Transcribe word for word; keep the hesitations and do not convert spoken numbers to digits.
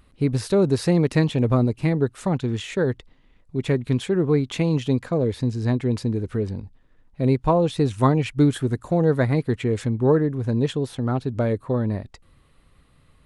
He bestowed the same attention upon the cambric front of his shirt, which had considerably changed in color since his entrance into the prison, and he polished his varnished boots with a corner of a handkerchief embroidered with initials surmounted by a coronet.